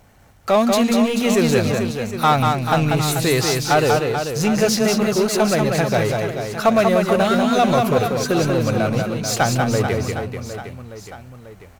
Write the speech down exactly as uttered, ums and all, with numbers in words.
काउन्सेलिंनि गेजेरजों आं आंनि स्ट्रेस आरो जिंगासिनायफोरखौ सामलायनो थाखाय खामानियाव गोनां लामाफोर सोलोंनो मोननानै स्रां मोनलायदों।